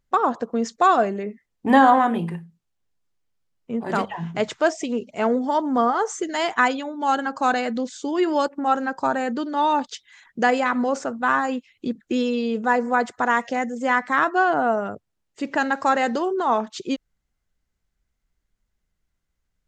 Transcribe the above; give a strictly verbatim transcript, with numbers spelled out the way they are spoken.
Porta com spoiler? Não, amiga. Pode Então, dar. é tipo assim, é um romance, né? Aí um mora na Coreia do Sul e o outro mora na Coreia do Norte. Daí a moça vai e, e vai voar de paraquedas e acaba ficando na Coreia do Norte. E